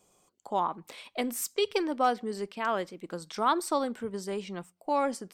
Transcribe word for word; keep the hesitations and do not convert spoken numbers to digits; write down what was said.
calm. And speaking about musicality, because drum solo improvisation, of course, it